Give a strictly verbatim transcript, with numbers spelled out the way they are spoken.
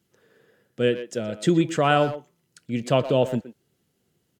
But uh, two-week trial, you talk to all